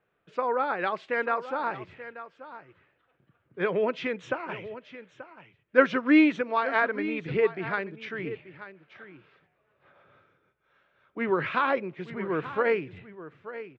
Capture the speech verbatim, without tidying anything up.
It's all right. I'll stand outside. I'll stand outside. They don't want you inside. They don't want you inside. There's a reason why There's Adam and Eve hid behind the tree. We were hiding because we were afraid. We were afraid.